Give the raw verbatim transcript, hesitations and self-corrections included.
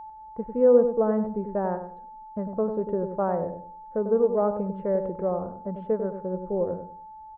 to feel this line to be fast, and closer to the fire, her little rocking chair to draw, and shiver for the poor.